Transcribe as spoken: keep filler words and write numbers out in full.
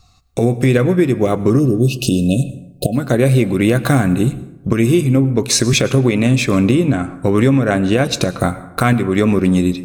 Obupiira bubiri bwa bururu buhikiine, kamwe kari ahaiguru y'akandi, buri haihi n'obubokisi bushatu obwine enshondo ina oburi omu rangi ya kitaka kandi buri omu runyiriri.